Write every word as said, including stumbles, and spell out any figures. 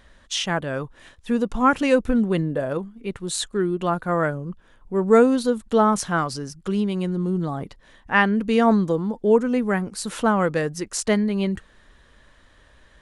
shadow. Through the partly opened window, it was screwed like our own, were rows of glass houses gleaming in the moonlight, and beyond them orderly ranks of flower beds extending into